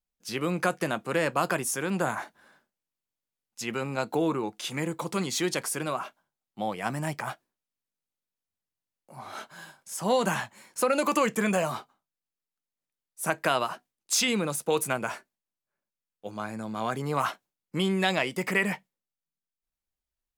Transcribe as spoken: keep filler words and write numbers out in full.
自分勝手なプレーばかりするんだ。自分がゴールを決めることに執着するのはもうやめないか？そうだ、それのことを言ってるんだよ。サッカーはチームのスポーツなんだ。お前の周りにはみんながいてくれる。